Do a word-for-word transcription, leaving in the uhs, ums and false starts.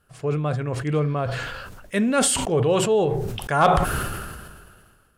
φως μας είναι ο φίλος μας. Ένα σκοτώσω κάποιον